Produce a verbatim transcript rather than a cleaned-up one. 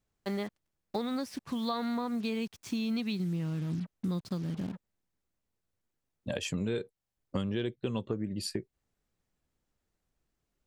Yani onu nasıl kullanmam gerektiğini bilmiyorum, notaları. Ya şimdi öncelikle nota bilgisi